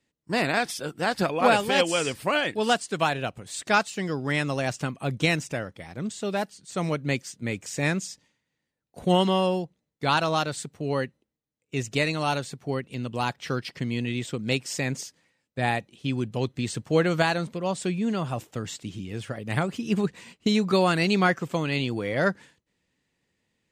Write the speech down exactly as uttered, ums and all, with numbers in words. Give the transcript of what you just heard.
Man, that's that's a lot well, of fair weather friends. Well, let's divide it up. Scott Stringer ran the last time against Eric Adams, so that's somewhat makes makes sense. Cuomo got a lot of support, is getting a lot of support in the black church community, so it makes sense that he would both be supportive of Adams, but also you know how thirsty he is right now. He, he would go on any microphone anywhere